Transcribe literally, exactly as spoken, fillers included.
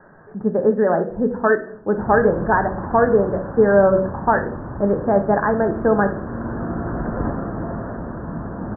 to the Israelites, his heart was hardened. God hardened Pharaoh's heart. And it says that I might show my